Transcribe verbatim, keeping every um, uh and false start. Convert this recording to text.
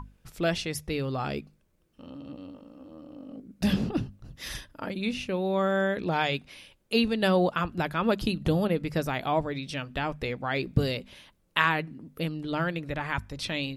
flesh is still like, mm, are you sure? Like, even though I'm like, I'm going to keep doing it because I already jumped out there, right? But I am learning that I have to change